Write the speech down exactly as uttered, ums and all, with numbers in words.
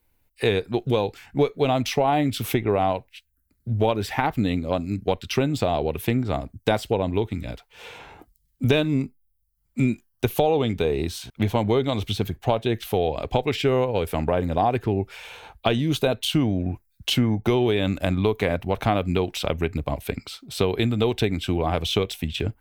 uh, well, w- when I'm trying to figure out what is happening and what the trends are, what the things are, that's what I'm looking at. Then the following days, if I'm working on a specific project for a publisher or if I'm writing an article, I use that tool to go in and look at what kind of notes I've written about things. So in the note-taking tool, I have a search feature.